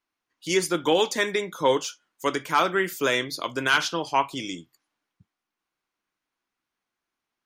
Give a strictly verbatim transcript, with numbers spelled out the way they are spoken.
He is the goaltending coach for the Calgary Flames of the National Hockey League.